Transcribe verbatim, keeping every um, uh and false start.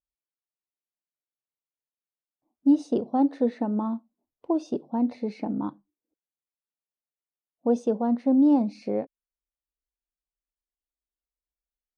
你喜欢吃什么？不喜欢吃什么？我喜欢吃面食。